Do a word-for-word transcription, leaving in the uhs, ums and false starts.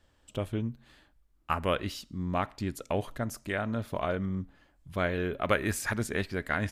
Staffeln. Aber ich mag die jetzt auch ganz gerne, vor allem, weil, aber es hat es ehrlich gesagt gar nicht